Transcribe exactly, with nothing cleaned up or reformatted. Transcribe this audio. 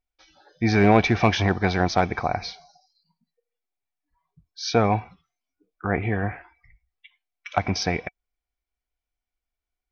These are the only two functions here because they're inside the class. So, right here, I can say